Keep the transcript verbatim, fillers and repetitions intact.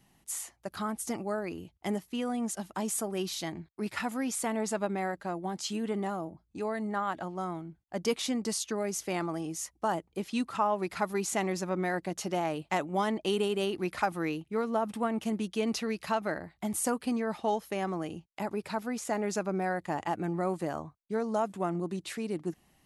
The constant worry, and the feelings of isolation, Recovery Centers of America wants you to know you're not alone. Addiction destroys families, but if you call Recovery Centers of America today at one eight eight eight recovery, your loved one can begin to recover, and so can your whole family. At Recovery Centers of America at Monroeville, your loved one will be treated with